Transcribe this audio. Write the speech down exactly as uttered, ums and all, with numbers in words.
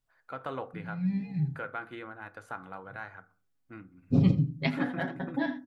ก็ตลกอืดีครับเกิดม บางทีมันอาจจะสั่งเราก็ได้ครับอืม นะคะ